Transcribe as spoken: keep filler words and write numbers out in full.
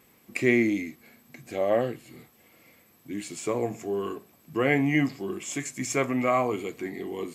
K guitars. They used to sell them for brand new for sixty-seven dollars, I think it was.